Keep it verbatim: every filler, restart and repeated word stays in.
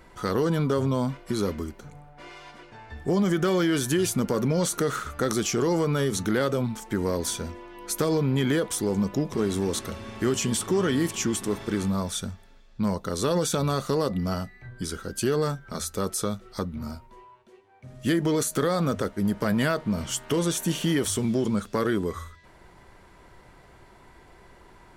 хоронен давно и забыт. Он увидал ее здесь, на подмостках, как зачарованный, взглядом впивался. Стал он нелеп, словно кукла из воска, и очень скоро ей в чувствах признался. Но оказалась она холодна и захотела остаться одна. Ей было странно так и непонятно, что за стихия в сумбурных порывах.